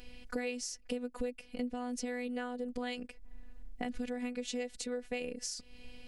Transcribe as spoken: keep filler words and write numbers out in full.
Grace gave a quick, involuntary nod and blank, and put her handkerchief to her face.